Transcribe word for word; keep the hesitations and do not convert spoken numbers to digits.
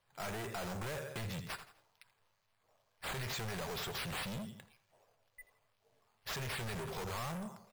allez à l'onglet Edit. Sélectionnez la ressource ici. Sélectionnez le programme.